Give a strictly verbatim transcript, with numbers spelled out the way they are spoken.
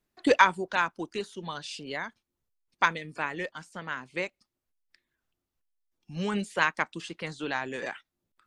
que avocat apporté sous marché a pas même valeur ensemble avec moun sa k'ap touché quinze dollars l'heure.